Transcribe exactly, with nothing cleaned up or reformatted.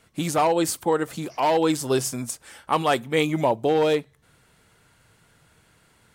He's always supportive. He always listens. I'm like, man, you're my boy.